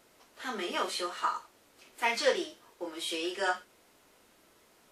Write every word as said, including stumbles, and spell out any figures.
它没有修好。在这里，我们学一个